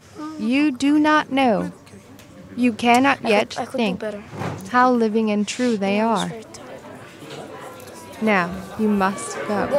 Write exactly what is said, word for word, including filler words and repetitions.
You do not know. You cannot yet I could, I could think how living and true they are. Now you must go.